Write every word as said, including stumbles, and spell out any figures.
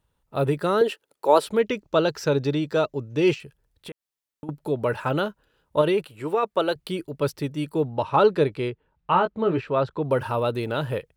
अधिकांश कॉस्मेटिक पलक सर्जरी का उद्देश्य चेहरे के रूप को बढ़ाना और एक युवा पलक की उपस्थिति को बहाल करके आत्मविश्वास को बढ़ावा देना है।